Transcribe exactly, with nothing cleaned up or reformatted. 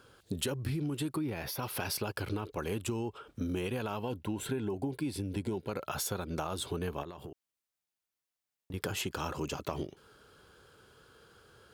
जब भी मुझे कोई ऐसा फैसला करना पड़े जो मेरे अलावा दूसरे लोगों की जिंदगियों पर असरअंदाज होने वाला हो, का शिकार हो जाता हूं।